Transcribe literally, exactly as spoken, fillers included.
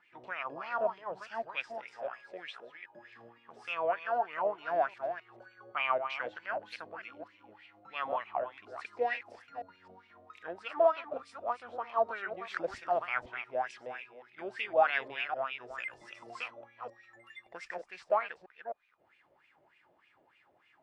You'll see what I mean when you see it. Let's go this way.